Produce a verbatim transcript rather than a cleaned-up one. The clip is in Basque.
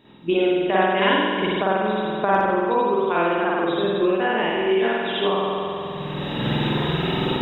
Bien bitartean, esparru esparruko burujabetza prozesuetan ari dira asko.